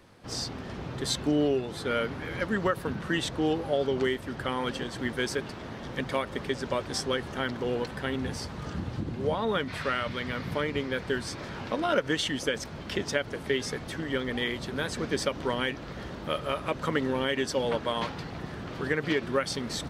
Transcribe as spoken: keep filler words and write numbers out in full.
To schools, uh, everywhere from preschool all the way through colleges, we visit and talk to kids about this lifetime goal of kindness. While I'm traveling, I'm finding that there's a lot of issues that kids have to face at too young an age, and that's what this up ride, uh, uh, upcoming ride is all about. We're going to be addressing